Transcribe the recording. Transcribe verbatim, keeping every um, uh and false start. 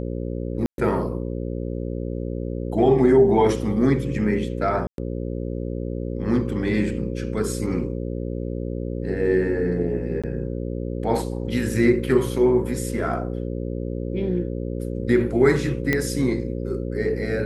Então, como eu gosto muito de meditar, muito mesmo, tipo assim, é, posso dizer que eu sou viciado. Hum. Depois de ter, assim, é, é,